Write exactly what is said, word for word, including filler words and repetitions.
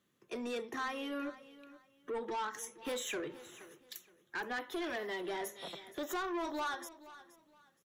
in the entire Roblox history. I'm not kidding right now, guys. So it's on Roblox.